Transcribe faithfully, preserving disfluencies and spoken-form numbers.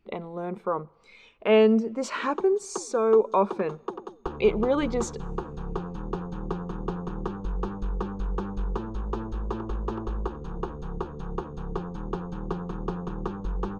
and learn from. And this happens so often. It really just...